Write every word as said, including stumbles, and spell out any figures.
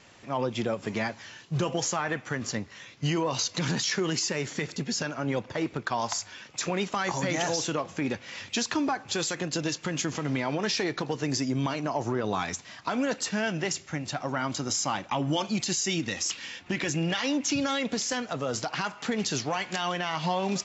Knowledge you don't forget. Double-sided printing. You are going to truly save fifty percent on your paper costs. twenty-five page oh, yes. Autodoc feeder. Just come back just a second to this printer in front of me. I want to show you a couple of things that you might not have realized. I'm going to turn this printer around to the side. I want you to see this, because ninety-nine percent of us that have printers right now in our homes